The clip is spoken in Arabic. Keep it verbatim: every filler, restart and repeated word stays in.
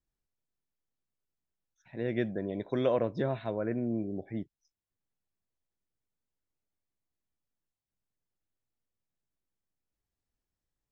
ساحلية جدا، يعني كل أراضيها حوالين المحيط.